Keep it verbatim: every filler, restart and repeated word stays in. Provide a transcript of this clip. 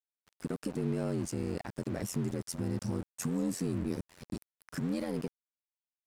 그렇게 되면 이제 아까도 말씀드렸지만 더 좋은 수익률, 이 금리라는 게